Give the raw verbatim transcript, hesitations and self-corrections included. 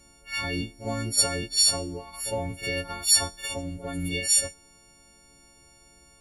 喺灣仔秀華坊嘅垃圾桶搵野食